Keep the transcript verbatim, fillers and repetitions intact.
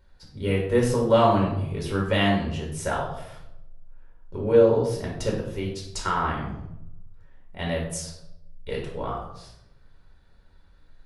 Yea, this alone is revenge itself, the will's antipathy to time, and it's it was.